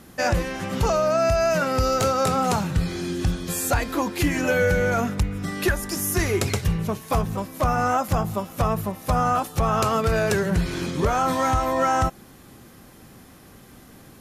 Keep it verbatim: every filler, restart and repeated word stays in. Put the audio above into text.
Oh, psycho killer, qu'est-ce que c'est? Fa fa fa fa fa fa fa fa fa fa better. Run, run, run.